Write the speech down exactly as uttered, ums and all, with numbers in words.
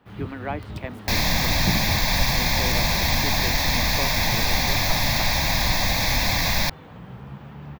Human rights campaign they say that the